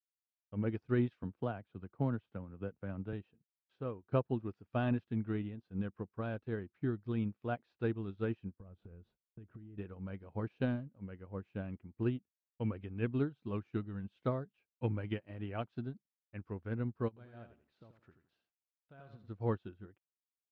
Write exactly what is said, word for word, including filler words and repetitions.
Omega threes from flax are the cornerstone of that foundation. So, coupled with the finest ingredients in their proprietary Pure Glean flax stabilization process, they created Omega Horseshine, Omega Horseshine Complete, Omega Nibblers, low sugar and starch, Omega Antioxidant, and Proventum Probiotic soft treats. Thousands of horses are